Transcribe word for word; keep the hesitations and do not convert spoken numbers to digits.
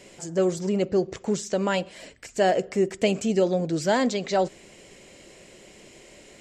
Da Ursulina pelo percurso também que, tá, que, que tem tido ao longo dos anos, em que já